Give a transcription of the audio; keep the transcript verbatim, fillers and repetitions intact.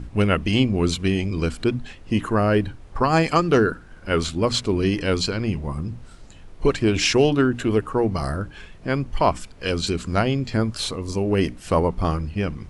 When a beam was being lifted, he cried, "Pry under!" as lustily as anyone, put his shoulder to the crowbar, and puffed as if nine-tenths of the weight fell upon him.